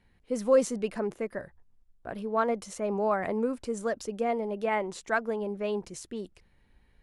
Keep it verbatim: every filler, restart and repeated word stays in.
His voice had become thicker, but he wanted to say more and moved his lips again and again, struggling in vain to speak.